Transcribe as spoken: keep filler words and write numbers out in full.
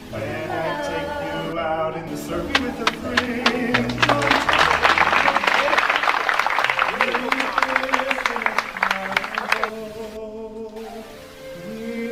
When I take you out in the surfing with a friend,